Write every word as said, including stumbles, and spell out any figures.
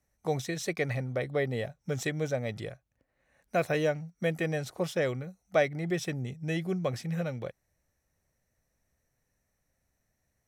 गंसे second hand bike बायनाया मोनसे मोजां आइडिया, नाथाय आं मेन्टेनेन्स खर्सायावनो बाइकनि बेसेननि नैगुन बांसिन होनांबाय।